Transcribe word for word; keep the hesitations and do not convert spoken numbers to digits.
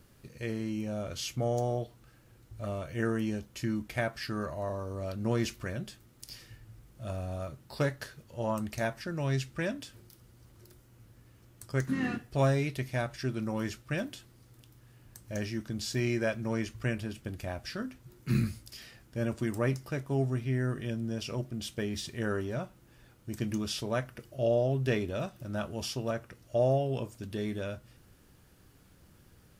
a uh, small uh, area to capture our uh, noise print. Uh, click on Capture Noise Print. Click Play to capture the noise print. As you can see, that noise print has been captured. Then if we right-click over here in this open space area, we can do a Select All Data, and that will select all of the data